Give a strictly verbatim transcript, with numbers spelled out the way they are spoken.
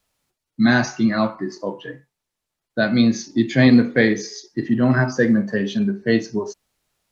masking out this object. That means you train the face. If you don't have segmentation, the face will